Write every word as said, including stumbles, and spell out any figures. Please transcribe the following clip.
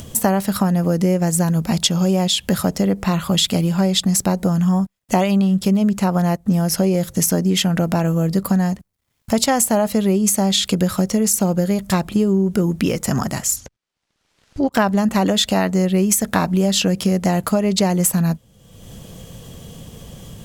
از طرف خانواده و زن و بچه‌هایش به خاطر پرخاشگری‌هایش نسبت به آنها در عین اینکه نمی‌تواند نیازهای اقتصادیشان را برآورده کند و چه از طرف رئیسش که به خاطر سابقه قبلی او به او بی‌اعتماد است. او قبلا تلاش کرده رئیس قبلیش را که در کار جعل سند